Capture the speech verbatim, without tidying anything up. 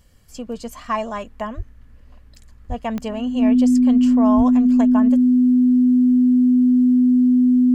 So you would just highlight them like I'm doing here. Just control and click on the